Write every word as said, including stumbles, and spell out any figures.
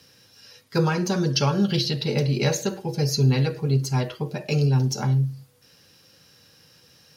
Gemeinsam mit John richtete er die erste professionelle Polizeitruppe Englands ein.